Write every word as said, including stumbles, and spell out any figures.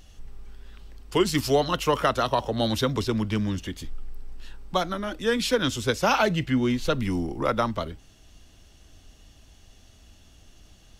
Police for much rock at Aquacom, Sempo Semu demonstrate. But Nana, young Shannon says, I G P way, Sabio, Radampare.